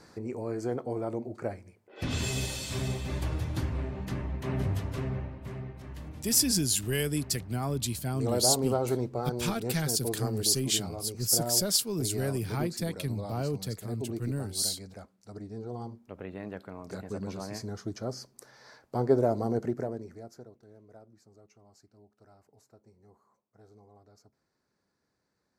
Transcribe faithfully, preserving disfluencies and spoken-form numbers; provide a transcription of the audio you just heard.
O S N ohľadom Ukrajiny. This is Israeli Technology Founders Speak, a podcast of conversations with successful Israeli high-tech and biotech entrepreneurs. Dobrý deň želám. Dobrý deň, ďakujem vám pekne za pozvanie. Že si našli čas. Pán Gedra, máme pripravených viacero tém. Rád by som začal asi tou, ktorá v ostatných dňoch rezonovala, dá sa